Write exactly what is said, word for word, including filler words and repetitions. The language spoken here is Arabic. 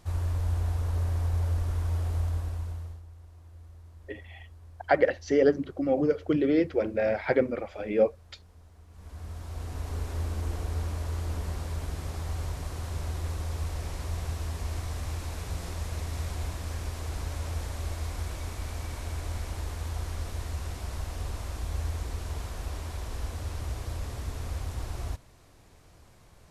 حاجة أساسية لازم تكون موجودة في كل بيت ولا حاجة من الرفاهيات؟